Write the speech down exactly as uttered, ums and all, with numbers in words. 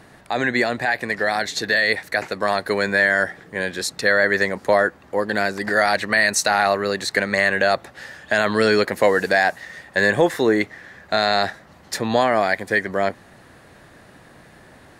I'm gonna be unpacking the garage today. I've got the Bronco in there. I'm gonna just tear everything apart, organize the garage man style, really just gonna man it up, and I'm really looking forward to that. And then hopefully uh, tomorrow I can take the Bronco